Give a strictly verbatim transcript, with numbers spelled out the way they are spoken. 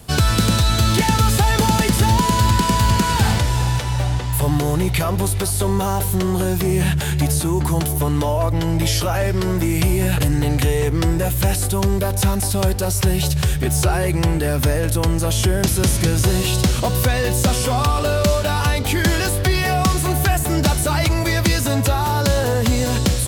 Vom Unicampus bis zum Hafenrevier, die Zukunft von morgen, die schreiben wir hier. In den Gräben der Festung, da tanzt heute das Licht. Wir zeigen der Welt unser schönstes Gesicht. Ob Pfälzer Schorle oder ein kühles Bier, unseren Festen, da zeigen wir, wir sind alle hier.